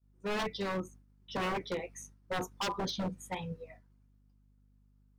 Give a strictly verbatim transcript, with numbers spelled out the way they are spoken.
Virgil's "Georgics" was published in the same year.